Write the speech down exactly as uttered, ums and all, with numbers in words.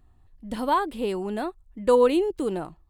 धवा घेऊन डोळींतून